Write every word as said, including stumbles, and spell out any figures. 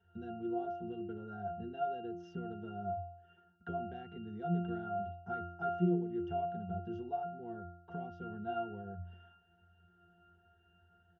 and then we lost a little bit of that. And now that it's sort of uh, gone back into the underground, I, I feel what you're talking about. There's a lot more crossover now where